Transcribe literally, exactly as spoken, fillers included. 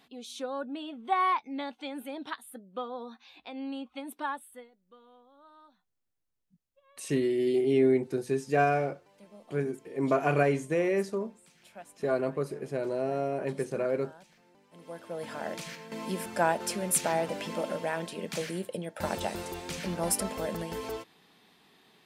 You showed me that nothing's impossible, anything's possible. Sí, y entonces ya, pues, en, a raíz de eso, se van a, se van a empezar a ver. And work really hard. You've got to inspire the people around you to believe in your project, and most importantly,